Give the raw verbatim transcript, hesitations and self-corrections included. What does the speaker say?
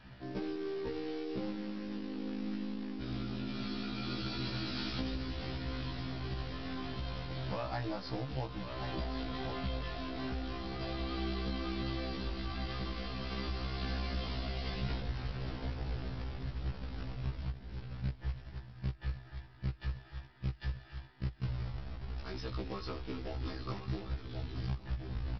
Vợ anh là số một. Anh là số một. Anh sẽ không bao giờ từ bỏ mẹ đâu.